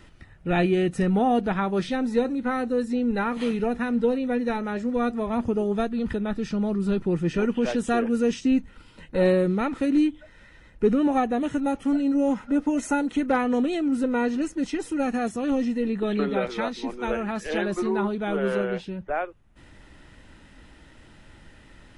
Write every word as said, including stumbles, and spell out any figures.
رأی اعتماد به حواشی هم زیاد میپردازیم، نقد و ایراد هم داریم، ولی در مجموع باید واقعا خدا قوت بگیم خدمت شما روزهای پرفشار رو پشت سر گذاشتید. من خیلی بدون مقدمه خدمتتون این رو بپرسم که برنامه امروز مجلس به چه صورت هست آقای حاجی دلیگانی؟ در چند شیفت قرار هست جلسه نهایی برگزار بشه؟ در